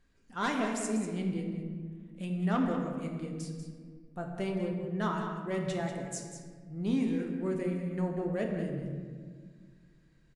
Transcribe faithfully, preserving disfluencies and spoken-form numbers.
I have seen an Indian, a number of Indians, but they were not red jackets. Neither were they noble red men.